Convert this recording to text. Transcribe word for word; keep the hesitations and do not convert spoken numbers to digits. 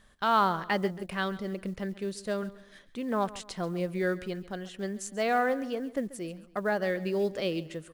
Ah, added the Count in a contemptuous tone, do not tell me of European punishments. They are in the infancy, or rather the old age, of